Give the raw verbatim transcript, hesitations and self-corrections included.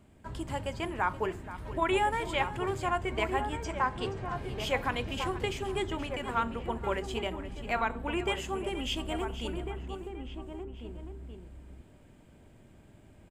থাকেছেন রাহুল। হরিয়ানায় ট্র্যাক্টরও চালাতে দেখা গিয়েছে তাকে। সেখানে কৃষকদের সঙ্গে জমিতে ধান রোপণ করেছিলেন, এবার কুলিদের সঙ্গে মিশে গেলেন তিনি।